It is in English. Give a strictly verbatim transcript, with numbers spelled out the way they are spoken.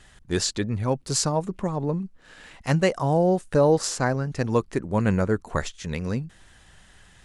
This didn't help to solve the problem, and they all fell silent and looked at one another questioningly.